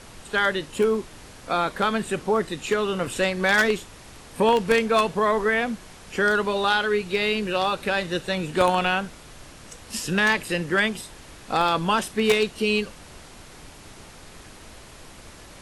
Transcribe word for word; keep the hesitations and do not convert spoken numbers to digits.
started to uh, come and support the Children of Saint Mary's. Full bingo program, charitable lottery games, all kinds of things going on. Snacks and drinks. Uh, must be eighteen